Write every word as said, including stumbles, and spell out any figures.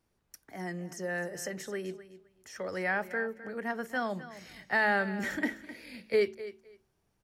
And uh, essentially, shortly after, we would have a film. Um, it, it